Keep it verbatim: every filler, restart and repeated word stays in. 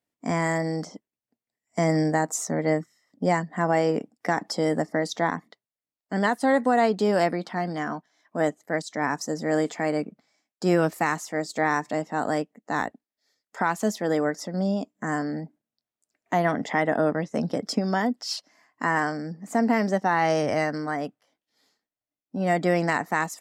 And, and that's sort of, yeah, how I got to the first draft. And that's sort of what I do every time now with first drafts, is really try to do a fast first draft. I felt like that process really works for me. Um, I don't try to overthink it too much. Um, sometimes if I am like, you know, doing that fast